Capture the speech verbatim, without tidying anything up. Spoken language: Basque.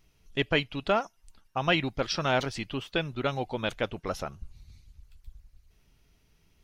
Epaituta, hamahiru pertsona erre zituzten Durangoko merkatu plazan.